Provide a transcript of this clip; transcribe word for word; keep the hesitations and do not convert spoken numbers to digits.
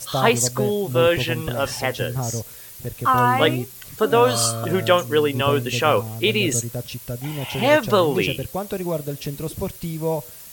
high school version of Heathers. I... Like, for those who don't really know the show, it is heavily